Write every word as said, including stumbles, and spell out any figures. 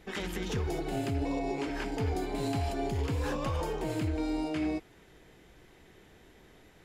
Rêver chaud.